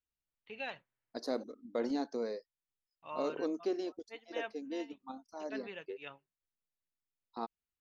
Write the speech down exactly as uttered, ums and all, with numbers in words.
ठीक है। अच्छा, ब- बढ़िया तो है। और और उनके लिए कुछ नॉन वेज नहीं में अब रखेंगे मैं जो मांसाहारी चिकन भी रख आएंगे? दिया हूँ। हाँ,